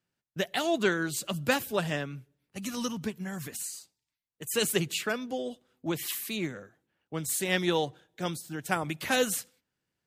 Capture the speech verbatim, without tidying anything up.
the elders of Bethlehem, they get a little bit nervous. It says they tremble with fear when Samuel comes to their town because